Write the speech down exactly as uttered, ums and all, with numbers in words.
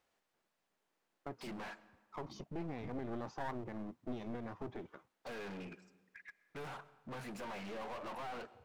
ก็จริงนะเขาคิดได้ไงก็ไม่รู้เราซ่อนกันเนียนด้วยนะพูดถึงเออเนอะเมื่อถึงสมัยนี้เราก็เราก็